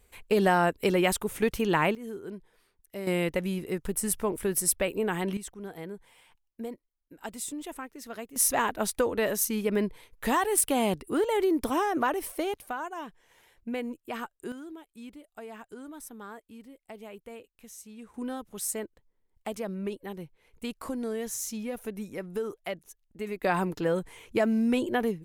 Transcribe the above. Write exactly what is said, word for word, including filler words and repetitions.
eller, eller jeg skulle flytte hele lejligheden, øh, da vi øh, på et tidspunkt flyttede til Spanien, og han lige skulle noget andet. Men, og det synes jeg faktisk var rigtig svært at stå der og sige, jamen, gør det, skat, udlev din drøm, var det fedt for dig. Men jeg har øvet mig i det, og jeg har øvet mig så meget i det, at jeg i dag kan sige hundrede procent, at jeg mener det. Det er ikke kun noget, jeg siger, fordi jeg ved, at det vil gøre ham glad. Jeg mener det